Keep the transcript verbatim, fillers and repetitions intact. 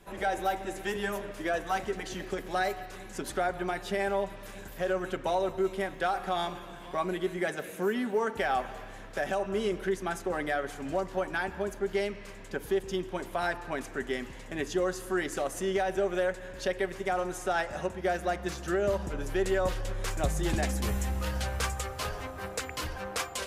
If you guys like this video, if you guys like it, make sure you click like, subscribe to my channel, head over to baller boot camp dot com where I'm gonna give you guys a free workout that helped me increase my scoring average from one point nine points per game to fifteen point five points per game, and it's yours free. So I'll see you guys over there. Check everything out on the site. I hope you guys like this drill or this video, and I'll see you next week.